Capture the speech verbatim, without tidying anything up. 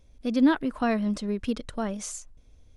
They did not require him to repeat it twice.